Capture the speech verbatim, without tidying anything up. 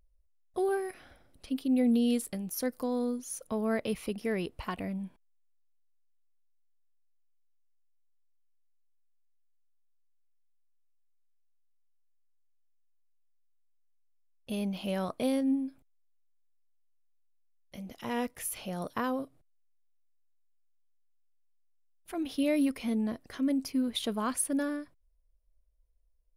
or taking your knees in circles or a figure eight pattern. Inhale in and exhale out. From here, you can come into Shavasana,